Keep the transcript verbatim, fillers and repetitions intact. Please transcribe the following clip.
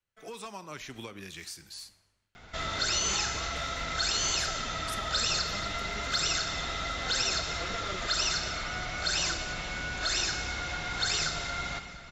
O zaman aşı bulabileceksiniz.